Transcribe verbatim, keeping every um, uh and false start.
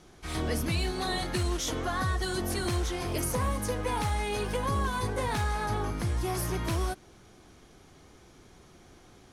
Возьми мою душу под утюжи, я за тебя ее отдам, если буду.